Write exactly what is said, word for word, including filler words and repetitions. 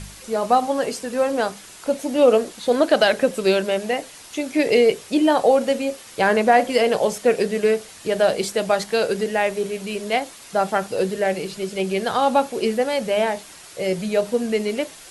Ya ben buna işte diyorum ya, katılıyorum. Sonuna kadar katılıyorum hem de. Çünkü e, illa orada bir, yani belki de hani Oscar ödülü ya da işte başka ödüller verildiğinde, daha farklı ödüller de işin içine girdiğinde, aa bak bu izlemeye değer e, bir yapım denilip